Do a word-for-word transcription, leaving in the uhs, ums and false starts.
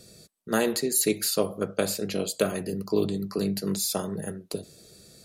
Ninety-six of the passengers died, including Clinton's son and